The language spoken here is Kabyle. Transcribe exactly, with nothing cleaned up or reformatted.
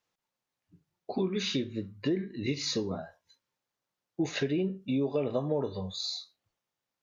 Kullec ibeddel di teswiɛt, ufrin yuɣal d amurḍus.